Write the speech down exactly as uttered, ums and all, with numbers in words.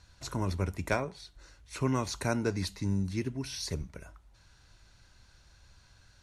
com els verticals són els que han de distingir-vos sempre.